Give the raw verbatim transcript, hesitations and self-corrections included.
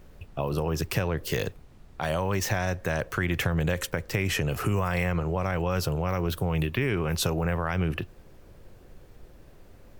I was always a Keller kid. I always had that predetermined expectation of who I am and what I was and what I was going to do. And so whenever I moved to